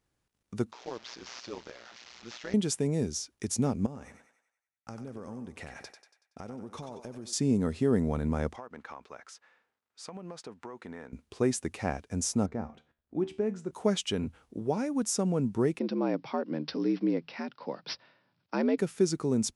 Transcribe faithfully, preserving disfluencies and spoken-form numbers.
The corpse is still there. The strangest thing is, it's not mine. I've never owned a cat. I don't recall ever seeing or hearing one in my apartment complex. Someone must have broken in, placed the cat, and snuck out. Which begs the question, why would someone break into my apartment to leave me a cat corpse? I make a physical inspection.